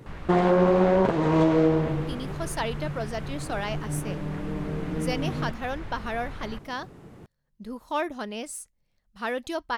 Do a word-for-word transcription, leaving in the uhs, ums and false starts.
তিনিশ চাৰিটা প্ৰজাতিৰ চৰাই আছে, যেনে সাধাৰণ পাহাৰৰ শালিকা, ধূসৰ ধনেশ, ভাৰতীয়